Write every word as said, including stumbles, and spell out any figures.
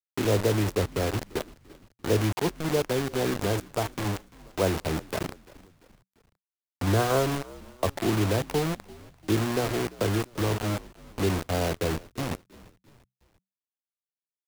Nabi Zakaria الذي قتل بين المذبح والهيكل. نعم أقول لكم إنه سيطلب من هذا الدين.